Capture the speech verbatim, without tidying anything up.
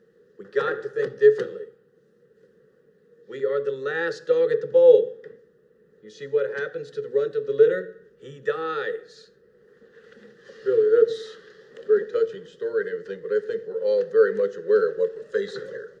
We got to think differently. We are the last dog at the bowl. You see what happens to the runt of the litter? He dies. Billy, that's a very touching story and everything, but I think we're all very much aware of what we're facing here.